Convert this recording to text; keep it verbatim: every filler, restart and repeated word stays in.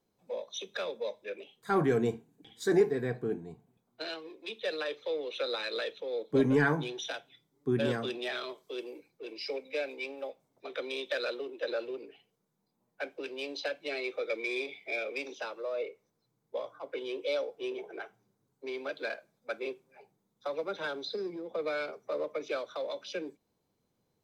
บอกสิบเก้าบอกเดี๋ยวนี้เท่าเดียวนี่ชนิดใดๆปืนนี่เอ่อมีแต่ไรเฟิลสลายไรเฟิลปืนยาวยิงสัตว์ปืนยาวปืนยาวปืนปืนโชตกันยิงนกมันก็มีแต่ละรุ่นแต่ละรุ่นอันปืนยิงสัตว์ใหญ่ข่อยก็มีเอ่อวินสามร้อยบอกเข้าไปยิงแอลยิงอย่างนั้นมีหมดแหละบัดนี้เขาก็มาถามซื้ออยู่ค่อยว่าเพราะว่าเขาสิเอาเข้าออคชั่น